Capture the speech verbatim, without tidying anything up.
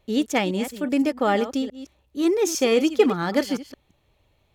ഈ Chinese ഫുഡിൻറെ quality എന്നെ ശരിക്കും ആകർഷിച്ചു.